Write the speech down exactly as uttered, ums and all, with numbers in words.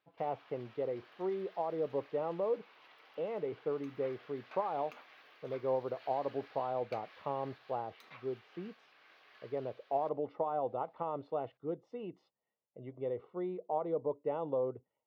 podcast can get a free audiobook download and a thirty-day free trial when they go over to audibletrial.com slash good seats. Again, that's audibletrial.com slash good seats, and you can get a free audiobook download